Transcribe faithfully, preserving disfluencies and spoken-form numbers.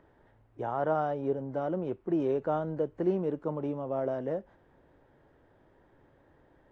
யாரா இருந்தாலும் எப்படி ஏகாந்தத்திலையும் இருக்க முடியும் அவளால?